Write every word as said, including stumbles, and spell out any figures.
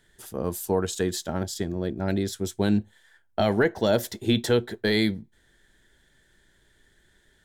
of Florida State's dynasty in the late nineties was when uh, Rick left. He took a